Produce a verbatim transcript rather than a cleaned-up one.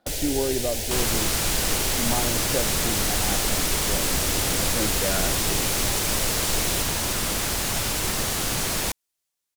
Too worried about Georgia's minus seventeen and a half. I think uh,